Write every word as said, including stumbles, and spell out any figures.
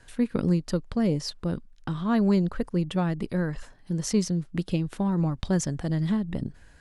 frequently took place, but a high wind quickly dried the earth, and the season became far more pleasant than it had been.